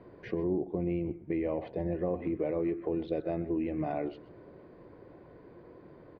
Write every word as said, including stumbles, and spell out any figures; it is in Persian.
شروع کنیم به یافتن راهی برای پل زدن روی مرز.